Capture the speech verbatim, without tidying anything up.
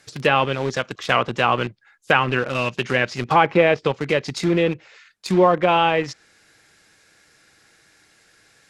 to Dalvin. Always have to shout out to Dalvin, founder of the Draft Season Podcast. Don't forget to tune in to our guys